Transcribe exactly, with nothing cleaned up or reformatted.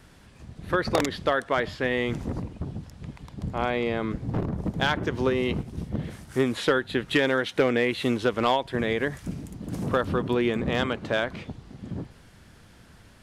First, let me start by saying I am actively in search of generous donations of an alternator, preferably an Amatec.